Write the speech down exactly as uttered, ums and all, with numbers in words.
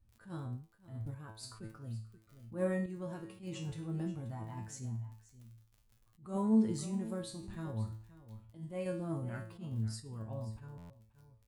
Come, and perhaps quickly, wherein you will have occasion to remember that axiom. Gold is universal power, and they alone are kings who are all powerful.